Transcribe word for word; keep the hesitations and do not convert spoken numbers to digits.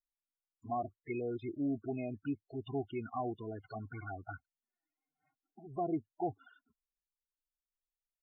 Martti löysi uupuneen pikkutrukin autoletkan perältä. Varikko,